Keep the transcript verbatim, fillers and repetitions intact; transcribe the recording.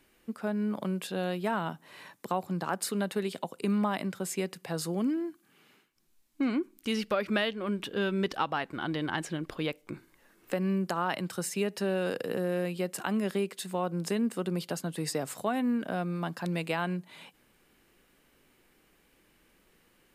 können und äh, ja, brauchen dazu natürlich auch immer interessierte Personen. Hm, die sich bei euch melden und äh, mitarbeiten an den einzelnen Projekten. Wenn da Interessierte äh, jetzt angeregt worden sind, würde mich das natürlich sehr freuen. Ähm, man kann mir gern